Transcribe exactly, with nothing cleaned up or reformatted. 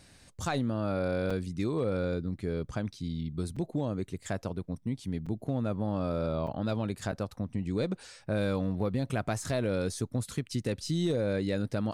Prime hein, euh, vidéo, euh, donc euh, Prime qui bosse beaucoup hein, avec les créateurs de contenu, qui met beaucoup en avant, euh, en avant les créateurs de contenu du web. Euh, on voit bien que la passerelle euh, se construit petit à petit. Euh, il y a notamment